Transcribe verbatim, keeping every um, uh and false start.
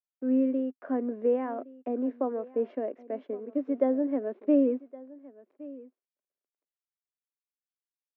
really convey out any form of facial expression because it doesn't have a face.